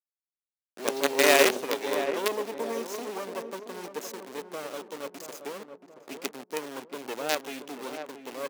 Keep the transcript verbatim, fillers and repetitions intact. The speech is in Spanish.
Es eso lo que es. Todo lo que tú me decís, cuando estás con el de esta automatización y que te entreguen un montón de datos y tú podés controlar